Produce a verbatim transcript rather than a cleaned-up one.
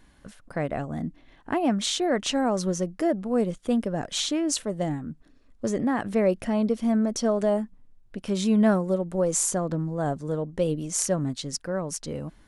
cried Ellen. "I am sure Charles was a good boy to think about shoes for them. Was it not very kind of him, Matilda? Because you know little boys seldom love little babies so much as girls do."